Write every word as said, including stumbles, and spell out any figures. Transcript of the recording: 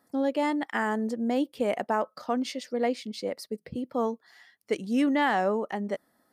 again and make it about conscious relationships with people that you know and that